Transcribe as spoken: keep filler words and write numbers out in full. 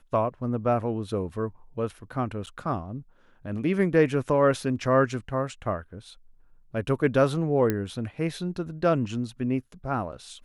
thought when the battle was over was for Kantos Khan, and leaving Dejah Thoris in charge of Tars Tarkas, I took a dozen warriors and hastened to the dungeons beneath the palace,